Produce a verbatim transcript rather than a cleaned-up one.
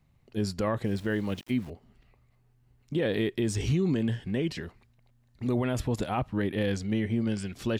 It's dark and it's very much evil. Yeah, it is human nature, but we're not supposed to operate as mere humans in flesh